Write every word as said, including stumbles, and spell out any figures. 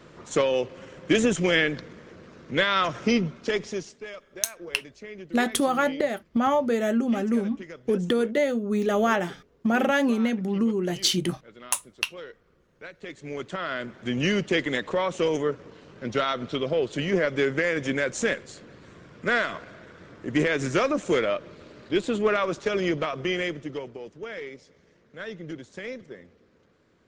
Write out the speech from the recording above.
So this is when now he takes his step that way to change the La tuarade ma obera lum alum odode wilawala marangi ne bulu la chido. As an offensive player, that takes more time than you taking that crossover and driving to the hole. So you have the advantage in that sense. Now, if he has his other foot up, this is what I was telling you about being able to go both ways. Now you can do the same thing.